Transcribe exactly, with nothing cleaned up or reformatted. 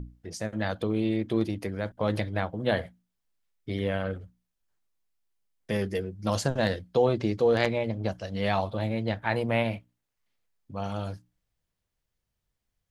Để xem nào, tôi tôi thì thực ra coi nhạc nào cũng nhảy. Thì ờ, để để nói xem này, tôi thì tôi hay nghe nhạc Nhật là nhiều, tôi hay nghe nhạc anime. Và